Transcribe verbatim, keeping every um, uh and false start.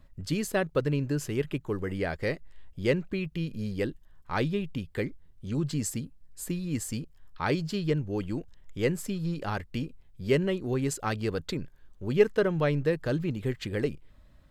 ஜிசாட் பதினைந்து செயற்கைக்கோள் வழியாக NPTEL, ஐஐடிக்கள், UGC, CEC, IGNOU, NCERT, NIOS ஆகியவற்றின் உயர்தரம் வாய்ந்த கல்வி நிகழ்ச்சிகளை